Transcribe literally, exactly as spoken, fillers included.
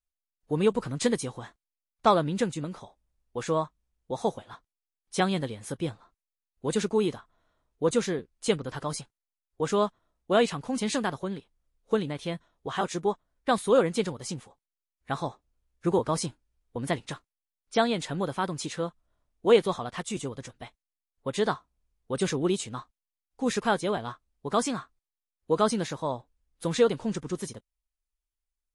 我们又不可能真的结婚。到了民政局门口，我说我后悔了。江燕的脸色变了，我就是故意的，我就是见不得他高兴。我说我要一场空前盛大的婚礼，婚礼那天我还要直播，让所有人见证我的幸福。然后如果我高兴，我们再领证。江燕沉默地发动汽车，我也做好了他拒绝我的准备。我知道，我就是无理取闹。故事快要结尾了，我高兴啊！我高兴的时候，总是有点控制不住自己的。